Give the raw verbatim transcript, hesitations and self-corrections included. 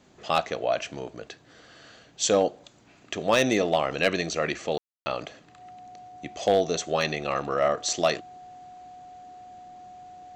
pocket watch movement. So to wind the alarm, and everything's already fully wound, you pull this winding armor out slightly.